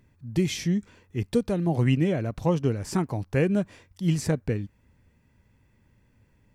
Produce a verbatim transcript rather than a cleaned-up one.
déchu et totalement ruiné à l'approche de la cinquantaine. Il s'appelle